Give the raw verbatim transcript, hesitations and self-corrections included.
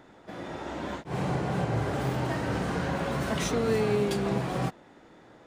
Actually,